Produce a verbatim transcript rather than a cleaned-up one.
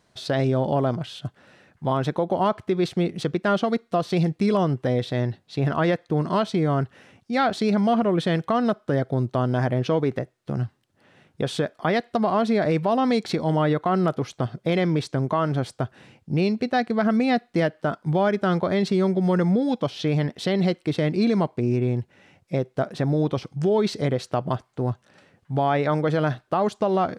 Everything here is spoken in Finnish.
se ei ole olemassa, vaan se koko aktivismi, se pitää sovittaa siihen tilanteeseen, siihen ajettuun asiaan ja siihen mahdolliseen kannattajakuntaan nähden sovitettuna. Jos se ajettava asia ei valmiiksi omaa jo kannatusta enemmistön kansasta, niin pitääkin vähän miettiä, että vaaditaanko ensin jonkunmoinen muutos siihen sen hetkiseen ilmapiiriin, että se muutos voisi edes tapahtua, vai onko siellä taustalla